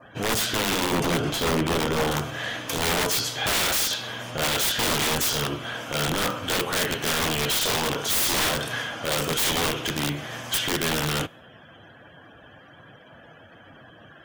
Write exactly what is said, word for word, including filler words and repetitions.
Let's scroll a little bit until we get it going. And then once it's passed, uh, scroll again some. Uh, not, don't crank it down, you still want it to slide, uh, but you want it to be screwed in and